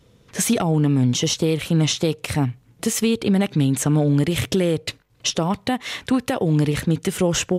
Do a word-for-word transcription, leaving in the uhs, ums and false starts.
dass in allen Menschen Stärken stecken. Das wird in einem gemeinsamen Unterricht gelehrt. Starten tut der Unterricht mit der Froschpuppe